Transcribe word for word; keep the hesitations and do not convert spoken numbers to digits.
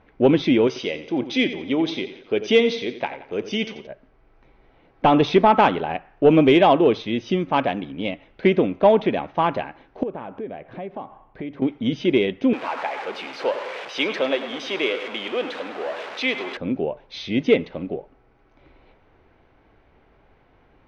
我们是有显著制度优势和坚实改革基础的。党的十八大以来，我们围绕落实新发展理念，推动高质量发展，扩大对外开放，推出一系列重大改革举措，形成了一系列理论成果、制度成果、实践成果。